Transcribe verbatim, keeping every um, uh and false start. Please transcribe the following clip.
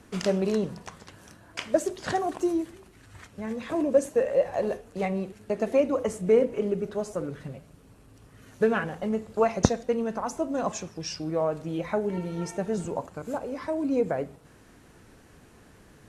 مكملين، بس بتتخانقوا كتير. يعني حاولوا بس يعني تتفادوا اسباب اللي بتوصل للخناق. بمعنى ان واحد شاف تاني متعصب ما يقفش في وشه ويقعد يحاول يستفزه اكتر، لا يحاول يبعد.